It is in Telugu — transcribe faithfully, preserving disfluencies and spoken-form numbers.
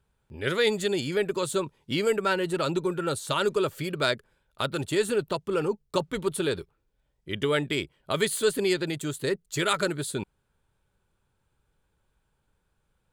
నిర్వహించిన ఈవెంట్ కోసం ఈవెంట్ మేనేజర్ అందుకుంటున్న సానుకూల ఫీడ్బ్యాక్ అతను చేసిన తప్పులను కప్పిపుచ్చలేదు. ఇటువంటి అవిశ్వసనీయతని చూస్తే చిరాకనిపిస్తుంది.